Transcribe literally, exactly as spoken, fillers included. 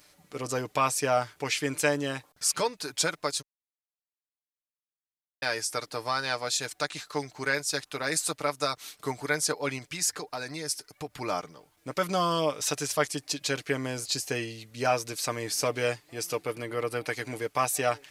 rodzaju pasja, poświęcenie. Skąd czerpać i startowania właśnie w takich konkurencjach, która jest co prawda konkurencją olimpijską, ale nie jest popularną? Na pewno satysfakcję czerpiemy z czystej jazdy w samej w sobie. Jest to pewnego rodzaju, tak jak mówię, pasja.